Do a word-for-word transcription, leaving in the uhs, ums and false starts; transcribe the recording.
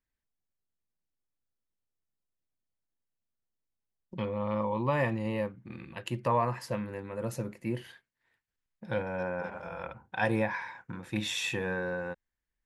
أه والله يعني هي أكيد طبعا أحسن من المدرسة بكتير. أه أريح، مفيش